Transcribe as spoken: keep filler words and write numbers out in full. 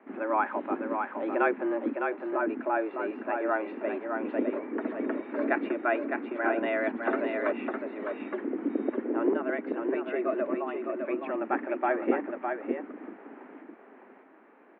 To the right hopper, the right hopper. You can open the, you can open slowly close these at your own speed, your own speed. Catch your bait, catch your around an area, around an area, as you wish. Now another excellent feature, you've got a little line, you've got a little feature on the back of the boat here, the boat here.